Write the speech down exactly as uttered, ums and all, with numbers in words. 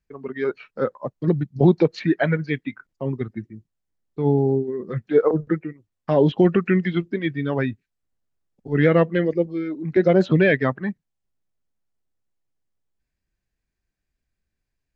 Number की अ, मतलब बहुत अच्छी एनर्जेटिक साउंड करती थी। तो ऑटो ट्यून, हाँ उसको ऑटो ट्यून की जरूरत ही नहीं थी ना भाई। और यार आपने मतलब उनके गाने सुने हैं क्या आपने?